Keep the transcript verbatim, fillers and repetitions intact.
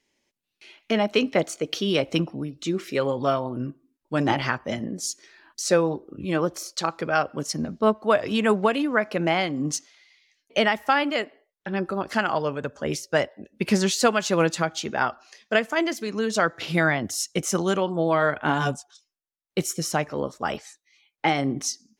And I think that's the key. I think we do feel alone when that happens. So, you know, let's talk about what's in the book. What, you know, what do you recommend? And I find it, and I'm going kind of all over the place, but because there's so much I want to talk to you about, but I find as we lose our parents, it's a little more of, it's the cycle of life. And